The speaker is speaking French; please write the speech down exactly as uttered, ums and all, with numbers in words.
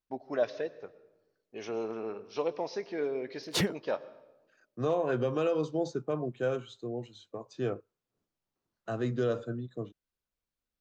beaucoup la fête. Et je, j'aurais pensé que, que c'était ton cas. Non, et ben malheureusement, c'est pas mon cas. Justement, je suis parti euh, avec de la famille quand